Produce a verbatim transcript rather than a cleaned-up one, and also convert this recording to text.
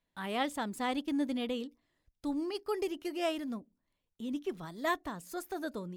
അയാൾ സംസാരിക്കുന്നതിനിടയിൽ തുമ്മിക്കൊണ്ടിരിക്കുകയായിരുന്നു, എനിക്ക് വല്ലാത്ത അസ്വസ്ഥത തോന്നി.